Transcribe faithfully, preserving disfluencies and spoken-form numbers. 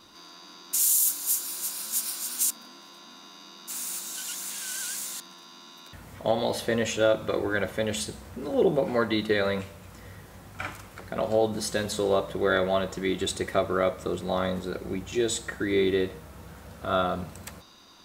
Almost finished up, but we're going to finish a little bit more detailing. Kind of hold the stencil up to where I want it to be, just to cover up those lines that we just created. Um,